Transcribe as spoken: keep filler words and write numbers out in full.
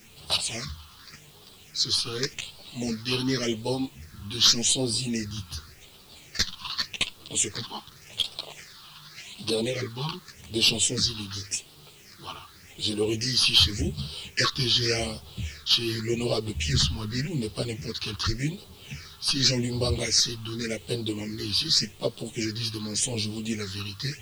Ce serait mon dernier album de chansons inédites. On se comprend? Dernier album de chansons inédites. Voilà. Je le redis ici chez vous. R T G A, chez l'honorable Pius Mwabilou, n'est pas n'importe quelle tribune. Si Jean-Luc Mbanga s'est donné la peine de m'emmener ici, c'est pas pour que je dise de mensonges, je vous dis la vérité.